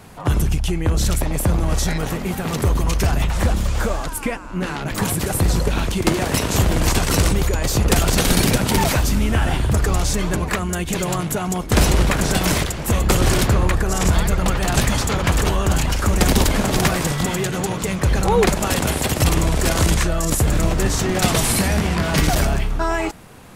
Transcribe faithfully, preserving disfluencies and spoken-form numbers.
あの時君を車線にするのは自分でいたのどこの誰かっこつけならクズが接触はっきりやれ自分にしたこと見返したら自分が君勝ちになれバカは死んでもかんないけどあんたはもっとバカじゃないどこの空港わからないただまで歩かしたらバカはないこれは僕からのワイドもう嫌だ冒険家からのまだバイドその感情ゼロで幸せになりたい